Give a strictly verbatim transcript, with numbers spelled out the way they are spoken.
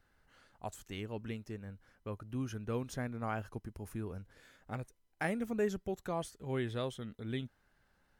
adverteren op LinkedIn en welke do's en don'ts zijn er nou eigenlijk op je profiel. En aan het einde van deze podcast hoor je zelfs een link